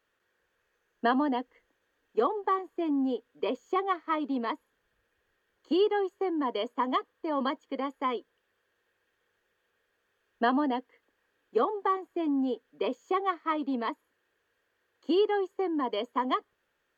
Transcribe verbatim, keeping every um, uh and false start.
まもなくよんばん線に列車が入ります。黄色い線まで下がってお待ちください。まもなくよんばん線に列車が入ります。黄色い線まで下がって